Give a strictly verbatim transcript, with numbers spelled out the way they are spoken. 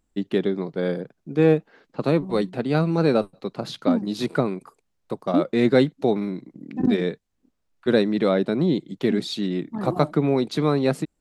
行けるので、で、例えばイタリアまでだと確かうん。にじかんとか映画いっぽんうん。でぐらい見る間に行けるうん。し、価はいはい。格も一番安い